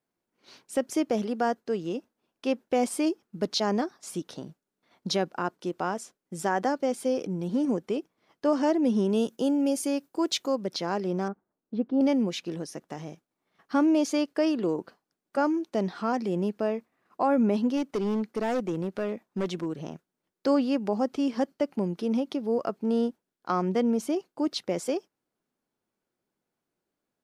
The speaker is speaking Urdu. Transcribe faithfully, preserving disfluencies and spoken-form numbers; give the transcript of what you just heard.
سب سے پہلی بات تو یہ کہ پیسے بچانا سیکھیں۔ جب آپ کے پاس زیادہ پیسے نہیں ہوتے تو ہر مہینے ان میں سے کچھ کو بچا لینا یقیناً مشکل ہو سکتا ہے۔ ہم میں سے کئی لوگ کم تنخواہ لینے پر اور مہنگے ترین کرائے دینے پر مجبور ہیں، تو یہ بہت ہی حد تک ممکن ہے کہ وہ اپنی آمدن میں سے کچھ پیسے